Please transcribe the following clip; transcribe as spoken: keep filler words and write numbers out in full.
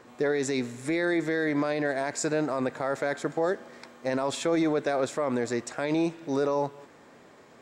There is a very, very minor accident on the Carfax report, and I'll show you what that was from. There's a tiny little